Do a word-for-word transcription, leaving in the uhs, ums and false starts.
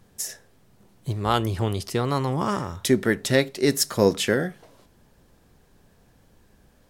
今日本に必要なのは to protect its culture